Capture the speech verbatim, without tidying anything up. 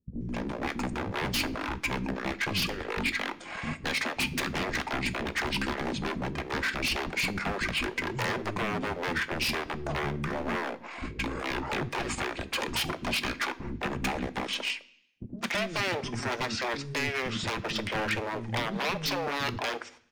On the wake of the ransomware attack of H S A last year, this toxic technology caused by the Chess County has met with the National Cybersecurity Center and the Colorado National Cybercrime Bureau to help identify attacks of this nature on a daily basis. The key themes for this year's E U cybersecurity month are ransomware and